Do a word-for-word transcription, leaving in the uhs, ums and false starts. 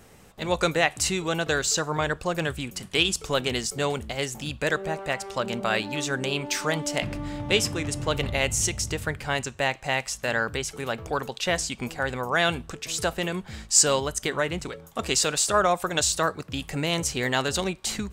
And welcome back to another Serverminer plugin review. Today's plugin is known as the Better Backpacks plugin by username Trendtech. Basically, this plugin adds six different kinds of backpacks that are basically like portable chests. You can carry them around and put your stuff in them. So let's get right into it. Okay, so to start off, we're going to start with the commands here. Now, there's only two